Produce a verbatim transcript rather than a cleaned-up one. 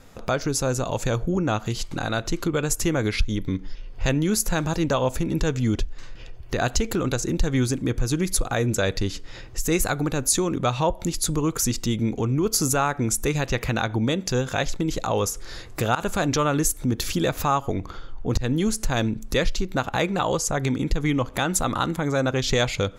hat beispielsweise auf Yahoo Nachrichten einen Artikel über das Thema geschrieben. Herr Newstime hat ihn daraufhin interviewt. Der Artikel und das Interview sind mir persönlich zu einseitig. Stays Argumentation überhaupt nicht zu berücksichtigen und nur zu sagen, Stay hat ja keine Argumente, reicht mir nicht aus. Gerade für einen Journalisten mit viel Erfahrung. Und Herr Newstime, der steht nach eigener Aussage im Interview noch ganz am Anfang seiner Recherche.